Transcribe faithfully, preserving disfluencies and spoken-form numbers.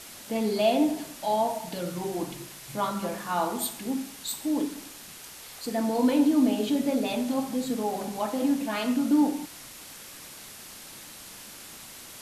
the length of the road from your house to school. So the moment you measure the length of this road, what are you trying to do?